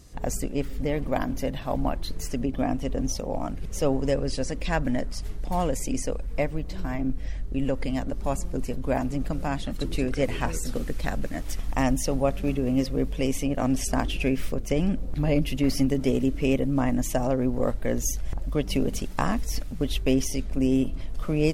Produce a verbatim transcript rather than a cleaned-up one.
as to if they're granted, how much it's to be granted, and so on. So there was just a cabinet policy. So every time we're looking at the possibility of granting compassionate gratuity, it has to go to cabinet. And so what we're doing is we're placing it on the statutory footing by introducing the Daily Paid and Minor Salary Workers Gratuity Act, which basically creates